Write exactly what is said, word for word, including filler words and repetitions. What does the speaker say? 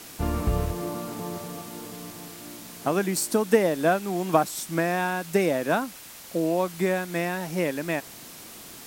Jeg hadde lyst til å dele noen vers med dere og med hele menigheten.